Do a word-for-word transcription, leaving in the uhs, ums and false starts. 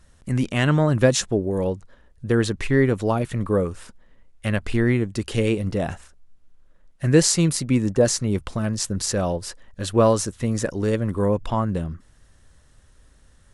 In the animal and vegetable world, there is a period of life and growth, and a period of decay and death. And this seems to be the destiny of planets themselves, as well as the things that live and grow upon them.